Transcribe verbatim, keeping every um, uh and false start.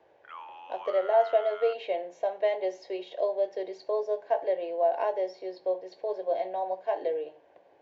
After the last renovation, some vendors switched over to disposal cutlery while others used both disposable and normal cutlery.